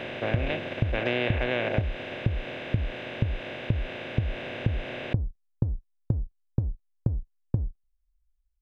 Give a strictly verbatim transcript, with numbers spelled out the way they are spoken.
فاهمني؟ فدي حاجة